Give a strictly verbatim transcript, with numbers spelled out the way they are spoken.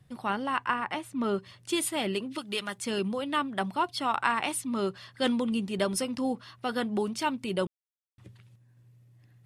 Chứng khoán là a ét em chia sẻ lĩnh vực điện mặt trời mỗi năm đóng góp cho a ét em gần một nghìn tỷ đồng doanh thu và gần bốn trăm tỷ đồng.